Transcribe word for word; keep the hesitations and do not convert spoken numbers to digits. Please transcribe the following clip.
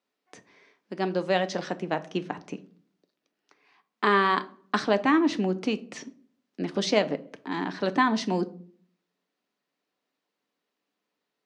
וגם דוברת של חטיבת גבעתי. ההחלטה המשמעותית, אני חושבת, ההחלטה המשמעותית,